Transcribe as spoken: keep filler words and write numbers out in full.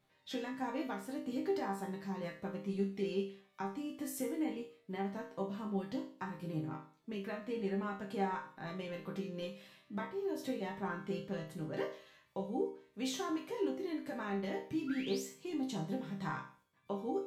ශ්‍රී ලංකාවේ වසර තිහකට ආසන්න කාලයක් පැවති යුද්ධයේ අතීත සෙවණැලි නැවතත් ඔබ හමුවට අරගෙන එනවා. මේ ග්‍රන්ථයේ නිර්මාපකයා මේ වෙනකොට ඉන්නේ බටහිර ඕස්ට්‍රේලියා ප්‍රාන්තයේ පර්ත් නුවර. ඔහු විශ්‍රාමික ලුතිරන් කමාන්ඩර් පී බී එස් හේමචන්ද්‍ර මහතා. ඔහු